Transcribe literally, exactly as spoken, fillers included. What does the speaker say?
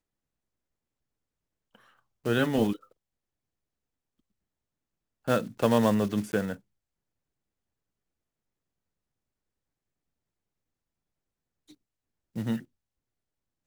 Öyle mi oluyor? Ha, tamam anladım seni. Hı hı.